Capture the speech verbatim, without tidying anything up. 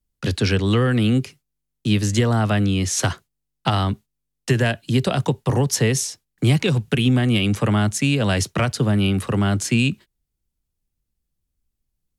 pretože learning je vzdelávanie sa. A teda je to ako proces nejakého príjmania informácií, ale aj spracovania informácií.